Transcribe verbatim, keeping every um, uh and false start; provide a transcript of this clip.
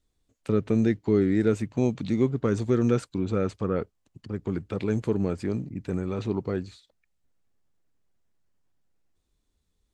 tratan de cohibir, así como pues, digo que para eso fueron las cruzadas, para recolectar la información y tenerla solo para ellos.